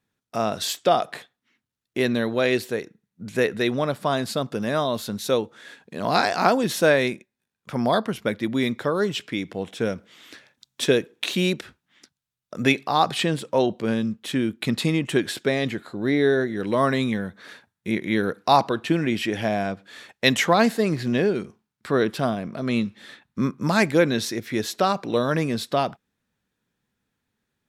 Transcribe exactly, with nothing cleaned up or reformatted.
uh, stuck in their ways. They they they want to find something else, and so you know, I I would say from our perspective, we encourage people to to keep the options open to continue to expand your career, your learning, your your opportunities you have, and try things new for a time. I mean, m- my goodness, if you stop learning and stop